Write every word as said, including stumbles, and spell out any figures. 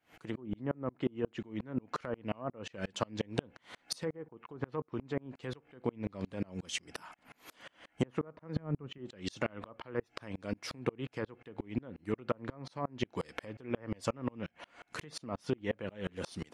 그리고 이 년 넘게 이어지고 있는 우크라이나와 러시아의 전쟁 등 세계 곳곳에서 분쟁이 계속되고 있는 가운데 나온 것입니다. 예수가 탄생한 도시이자 이스라엘과 팔레스타인 간 충돌이 계속되고 있는 요르단강 서안 지구의 베들레헴에서는 오늘 크리스마스 예배가 열렸습니다.